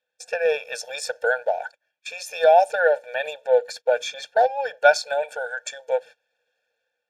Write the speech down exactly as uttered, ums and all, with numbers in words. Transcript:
Today is Lisa Birnbach. She's the author of many books, but she's probably best known for her two books,